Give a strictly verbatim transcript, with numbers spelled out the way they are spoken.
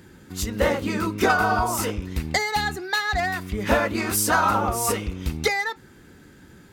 She let you go. Sing. It doesn't matter if you hurt you so. Sing.